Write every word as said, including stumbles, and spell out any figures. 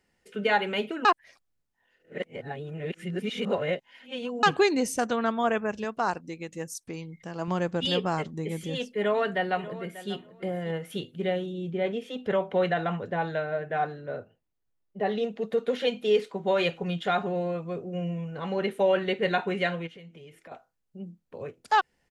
studiare meglio lui. Ah, quindi è stato un amore per Leopardi che ti ha spinta, l'amore per sì, Leopardi che sì, ti ha spinta. Però dalla, de, sì, eh, sì, direi, direi di sì, però poi dalla, dal, dal, dall'input ottocentesco poi è cominciato un amore folle per la poesia novecentesca. Poi. Ah.